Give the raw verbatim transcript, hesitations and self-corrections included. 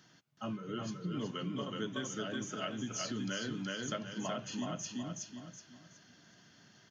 Am elften November wird es einen traditionellen Sankt Martin